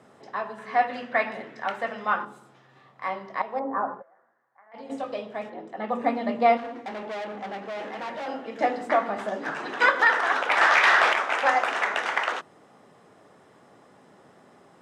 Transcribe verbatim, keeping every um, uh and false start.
I was heavily pregnant. I was seven months. And I went out there, and I didn't stop getting pregnant. And I got pregnant again and again and again. And I don't intend to stop, my son. But